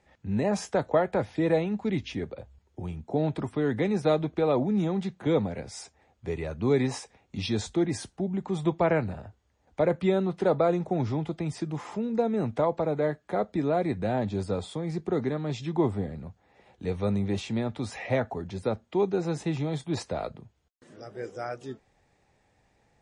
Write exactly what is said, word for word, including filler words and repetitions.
Nesta quarta-feira, em Curitiba, o encontro foi organizado pela União de Câmaras, vereadores e gestores públicos do Paraná. Para Piano, o trabalho em conjunto tem sido fundamental para dar capilaridade às ações e programas de governo, levando investimentos recordes a todas as regiões do estado. Na verdade,